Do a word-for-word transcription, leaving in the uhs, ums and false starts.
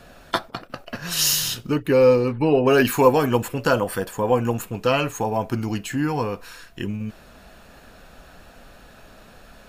Donc euh, bon, voilà, il faut avoir une lampe frontale en fait. Il faut avoir une lampe frontale, il faut avoir un peu de nourriture. euh, et